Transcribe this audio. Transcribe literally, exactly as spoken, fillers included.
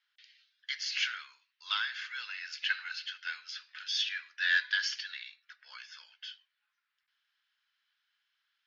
It's true. Life really is generous to those who pursue their destiny, the boy thought.